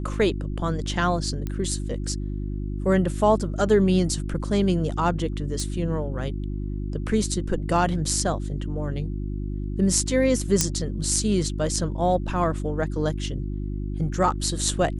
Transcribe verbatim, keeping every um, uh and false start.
crepe upon the chalice and the crucifix, for in default of other means of proclaiming the object of this funeral rite, the priest had put God himself into mourning. The mysterious visitant was seized by some all-powerful recollection, and drops of sweat